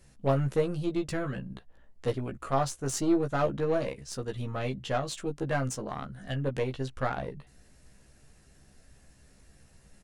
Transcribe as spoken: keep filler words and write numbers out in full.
One thing he determined, that he would cross the sea without delay, so that he might joust with the dansellon and abate his pride.